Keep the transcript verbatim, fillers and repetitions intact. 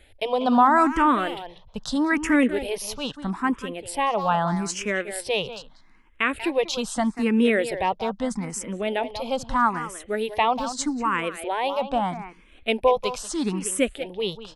And when the morrow dawned, the king returned with his suite from hunting and sat a while in his chair of estate. After which he sent the emirs about their business and went up to his palace, where he found his two wives lying abed, and both exceeding sick and weak.